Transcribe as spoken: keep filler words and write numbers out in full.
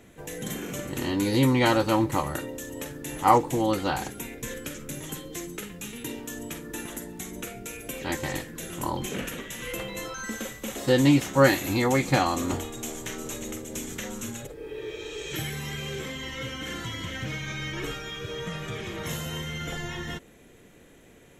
And he's even got his own color. How cool is that? Okay, well... Sydney Sprint, here we come.